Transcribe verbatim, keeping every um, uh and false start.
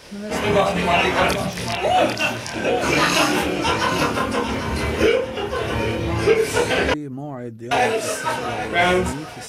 موعد يوم